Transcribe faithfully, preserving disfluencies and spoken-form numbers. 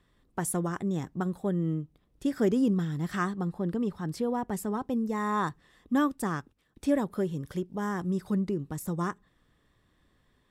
ปัสสาวะเนี่ยบางคนที่เคยได้ยินมานะคะบางคนก็มีความเชื่อว่าปัสสาวะเป็นยานอกจากที่เราเคยเห็นคลิปว่ามีคนดื่มปัสสาวะ